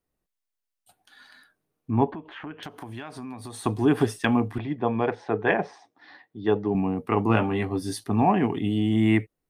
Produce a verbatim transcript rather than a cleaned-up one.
Ну, тут швидше пов'язано з особливостями боліда "Мерседес", я думаю, проблеми його зі спиною. І